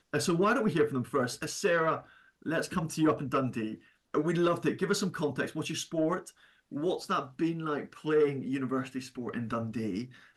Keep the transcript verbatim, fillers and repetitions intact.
Uh, so why don't we hear from them first? Uh, Sarah, let's come to you up in Dundee. Uh, we'd love to give us some context. What's your sport? What's that been like playing university sport in Dundee?